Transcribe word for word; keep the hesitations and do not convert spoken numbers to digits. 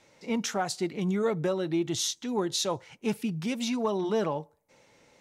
interested in your ability to steward. So if he gives you a little,